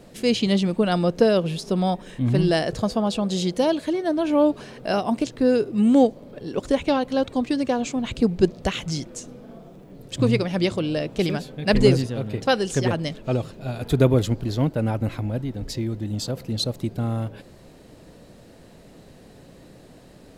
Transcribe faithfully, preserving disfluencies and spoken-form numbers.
كيفاش ينجم يكون ان موتور جوستومون في الترانسفورماسيون ديجيتال. خلينا نرجعوا ان كيلكو مو وقت اللي نحكيو على الكلاود كومبيوتينغ على شنو نحكيو بالتحديد. شكون فيكم يحب ياخذ الكلمه؟ نبدا. تفضل سي عدنان. Alors tout d'abord je me présente, انا عدنان حمادي, donc C E O de l'Insoft. L'Insoft est un